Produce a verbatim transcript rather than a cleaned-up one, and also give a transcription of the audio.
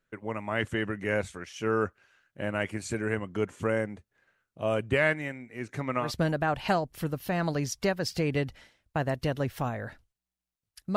one of my favorite guests for sure, and I consider him a good friend. Uh, Daniel is coming on. About help for the families devastated by that deadly fire.